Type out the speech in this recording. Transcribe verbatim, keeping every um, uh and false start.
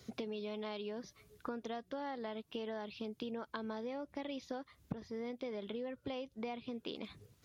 de Millonarios contrató al arquero argentino Amadeo Carrizo, procedente del River Plate de Argentina.